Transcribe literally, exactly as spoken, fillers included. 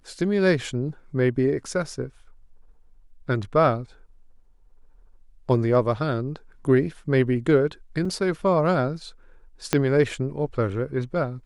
Stimulation may be excessive and bad. On the other hand, grief may be good insofar as stimulation or pleasure is bad.